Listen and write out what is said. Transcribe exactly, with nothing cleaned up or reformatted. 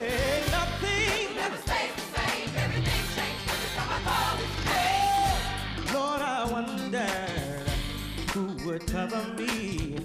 Ain't nothing never stays the same. Everything changes every time I call his name. Oh, Lord, I wondered who would cover me.